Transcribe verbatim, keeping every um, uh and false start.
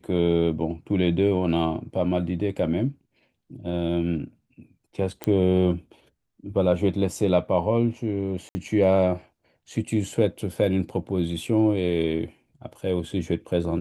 que, bon, tous les deux, on a pas mal d'idées quand même. Euh, qu'est-ce que, voilà, je vais te laisser la parole. Je- si tu as, si tu souhaites faire une proposition et après aussi, je vais te présenter.